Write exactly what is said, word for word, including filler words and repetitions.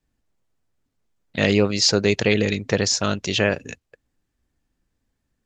Eh, io ho visto dei trailer interessanti, cioè